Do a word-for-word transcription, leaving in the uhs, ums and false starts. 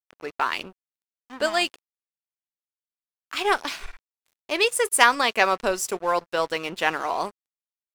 perfectly fine. Mm-hmm. But, like, I don't... It makes it sound like I'm opposed to world building in general.